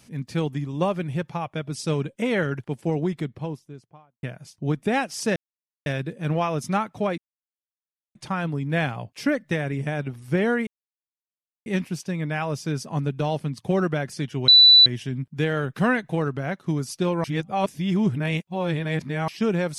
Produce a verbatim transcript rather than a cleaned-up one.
until the Love and Hip Hop episode aired before we could post this podcast. With that said, and while it's not quite timely now, Trick Daddy had a very interesting analysis on the Dolphins quarterback situation. Their current quarterback, who is still should have